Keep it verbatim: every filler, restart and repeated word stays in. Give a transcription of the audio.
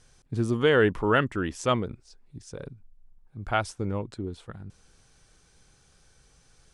"It is a very peremptory summons," he said, and passed the note to his friend.